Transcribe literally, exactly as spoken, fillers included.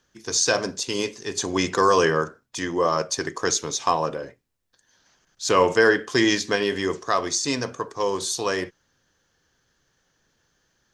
The seventeenth, it's a week earlier due uh, to the Christmas holiday. So very pleased. Many of you have probably seen the proposed slate.